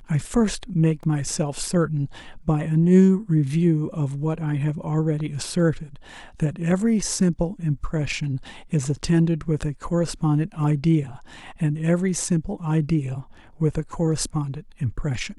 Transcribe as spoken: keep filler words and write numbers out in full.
I first make myself certain by a new review of what I have already asserted, that every simple impression is attended with a correspondent idea, and every simple idea with a correspondent impression.